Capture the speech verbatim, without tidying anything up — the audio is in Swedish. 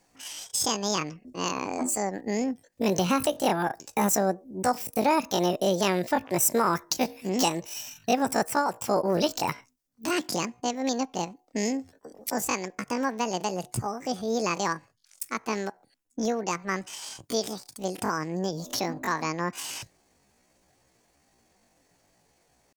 känner igen. Eh, så, mm. Men det här tyckte jag var, alltså doftröken jämfört med smakröken, mm. det var totalt två olika. Verkligen, det var min upplevelse. Mm. Och sen att den var väldigt, väldigt torr gillade jag. Att den gjorde att man direkt vill ta en ny klunk av den. Och